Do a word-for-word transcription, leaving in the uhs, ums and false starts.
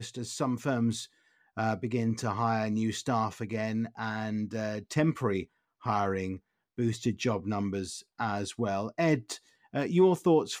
just as some firms uh, begin to hire new staff again, and uh, temporary hiring boosted job numbers as well. Ed, uh, your thoughts